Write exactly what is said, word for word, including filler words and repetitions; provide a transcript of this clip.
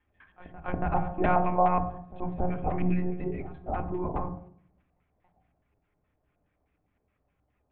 Eine, eine acht Jahre war, sofern Familie die Explorator.